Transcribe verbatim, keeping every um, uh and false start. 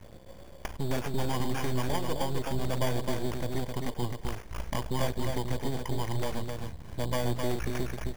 Если мы можем еще и на мод дополнительно добавить здесь копилку такую аккуратненькую копилку, можем даже добавить ее чуть-чуть